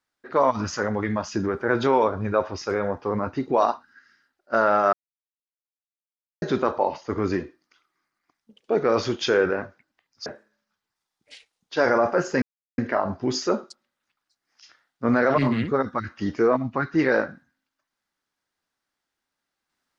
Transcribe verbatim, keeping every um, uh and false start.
cose, saremo rimasti due o tre giorni, dopo saremo tornati qua. Eh, è tutto a posto così. Poi cosa succede? C'era la festa in campus, non eravamo Mhm. ancora partiti, dovevamo partire